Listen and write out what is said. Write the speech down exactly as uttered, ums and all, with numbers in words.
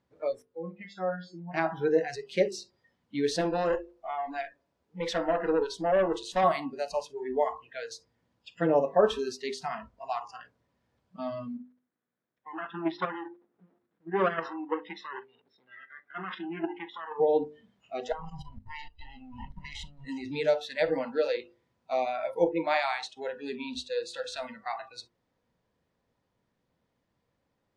of own Kickstarter, seeing what happens with it as it kits. You assemble it. Um, that makes our market a little bit smaller, which is fine, but that's also what we want because to print all the parts for this takes time, a lot of time. Um, and that's when we started realizing what Kickstarter means. You know, I'm actually new to the Kickstarter world. Uh, Jonathan's been great getting information in these meetups, and everyone really uh, opening my eyes to what it really means to start selling a product as a